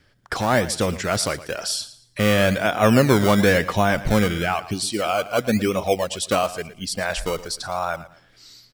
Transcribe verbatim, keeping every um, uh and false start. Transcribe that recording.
clients don't dress like this. And I remember one day a client pointed it out because, you know, I'd been doing a whole bunch of stuff in East Nashville at this time.